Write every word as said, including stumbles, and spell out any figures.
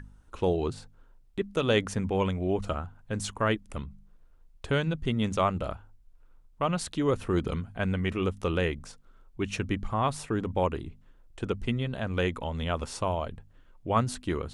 claws, dip the legs in boiling water and scrape them. Turn the pinions under. Run a skewer through them and the middle of the legs, which should be passed through the body, to the pinion and leg on the other side, one skewer